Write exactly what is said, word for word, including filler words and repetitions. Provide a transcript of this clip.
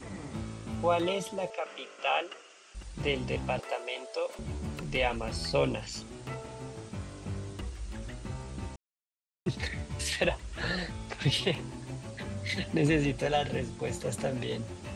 ¿Cuál es la capital del departamento de Amazonas? Espera, porque necesito las respuestas también.